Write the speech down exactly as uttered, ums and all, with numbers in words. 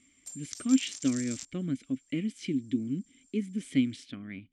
The Scotch story of Thomas of Ercildoune is the same story.